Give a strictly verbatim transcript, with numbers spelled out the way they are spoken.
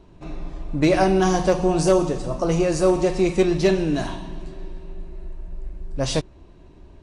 بأنها تكون زوجته، وقال هي زوجتي في الجنة، لا شك